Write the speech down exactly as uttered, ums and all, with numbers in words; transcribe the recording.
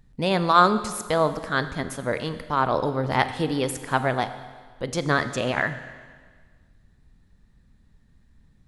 Nan longed to spill the contents of her ink bottle over that hideous coverlet, but did not dare.